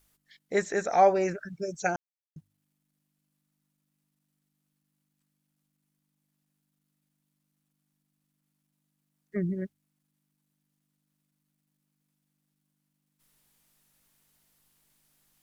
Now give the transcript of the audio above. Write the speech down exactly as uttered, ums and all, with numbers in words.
It's it's always a good time. Mhm.